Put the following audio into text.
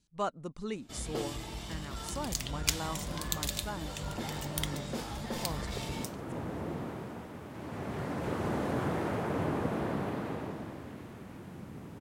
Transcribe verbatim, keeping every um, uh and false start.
But the police or an outsider might allow some of my plans to be positive.